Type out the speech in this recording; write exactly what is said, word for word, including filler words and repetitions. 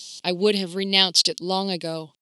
I would have renounced it long ago.